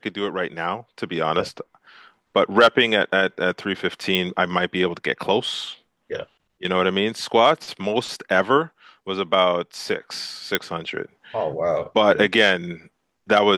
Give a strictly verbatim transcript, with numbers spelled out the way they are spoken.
could do it right now, to be honest. But repping at, at, at three fifteen, I might be able to get close. Yeah. You know what I mean? Squats, most ever was about six, six hundred. Oh, wow. But yeah. again, that was